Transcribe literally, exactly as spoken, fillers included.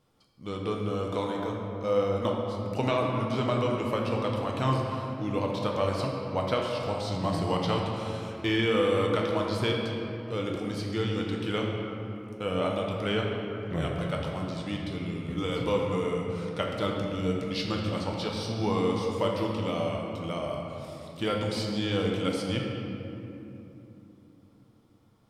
De Don euh, Cornelius. Euh, non, c'est le, premier, le deuxième album de Facho en quatre-vingt-quinze, où il aura une petite apparition. Watch Out, je crois, excuse-moi, c'est Watch Out. Et euh, quatre-vingt-dix-sept, euh, le premier single, You Ain't a Killer, euh, I'm Not a Player. Et après quatre-vingt-dix-huit, l'album euh, Capital Punishment qui va sortir sous, euh, sous Facho, qu'il a, qu'il a, qu'il a donc signé. Euh, qu'il a signé.